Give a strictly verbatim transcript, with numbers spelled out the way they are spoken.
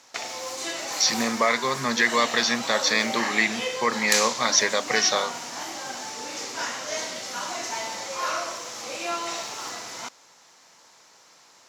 Sin embargo, no llegó a presentarse en Dublín por miedo a ser apresado.